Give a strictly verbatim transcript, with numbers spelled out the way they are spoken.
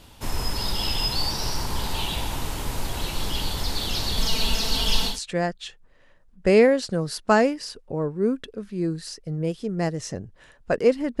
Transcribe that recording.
Stretch. Bears no spice or root of use in making medicine, but it had been